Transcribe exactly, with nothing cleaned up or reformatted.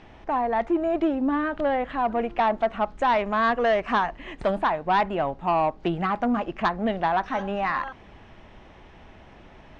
ตายแล้วที่นี่ดีมากเลยค่ะบริการประทับใจมากเลยค่ะสงสัยว่าเดี๋ยวพอปีหน้าต้องมาอีกครั้งหนึ่งแล้วล่ะค่ะเนี่ย